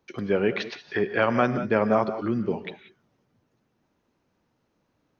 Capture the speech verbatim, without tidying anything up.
Unverrickt et Hermann Bernhard Lundborg.